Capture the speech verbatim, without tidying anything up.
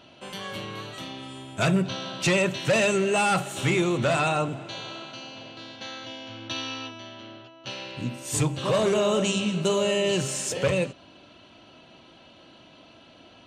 Anochece la ciudad y su colorido espectro.